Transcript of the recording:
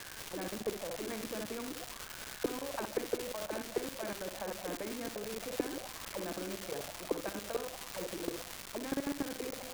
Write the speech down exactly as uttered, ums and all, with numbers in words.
la diferenciación son aspectos importantes para nuestra estrategia turística en la provincia y por tanto hay que ir. Una de las características